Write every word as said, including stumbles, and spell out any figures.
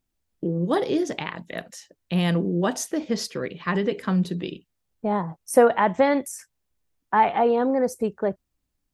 what is Advent and what's the history? How did it come to be? Yeah. So Advent, I, I am going to speak like